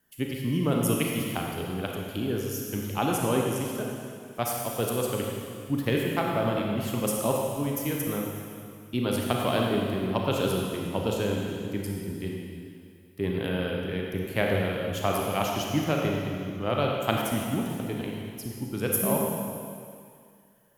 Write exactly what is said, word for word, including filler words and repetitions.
ich wirklich niemanden so richtig kannte und mir dachte, okay, das ist für mich alles neue Gesichter, was auch bei sowas, glaube ich, gut helfen kann, weil man eben nicht schon was drauf projiziert, sondern eben, also ich fand vor allem den, den Hauptdarsteller, also den Hauptdarsteller, in dem Sinne, den, den, den, äh, den Kerl, der Charles Soperage gespielt hat, den, den Mörder, fand ich ziemlich gut, ich fand den eigentlich ziemlich gut besetzt auch.